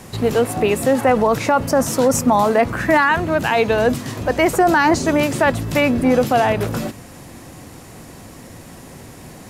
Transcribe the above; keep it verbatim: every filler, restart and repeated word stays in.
Little spaces. Their workshops are so small, they're crammed with idols, but they still manage to make such big, beautiful idols.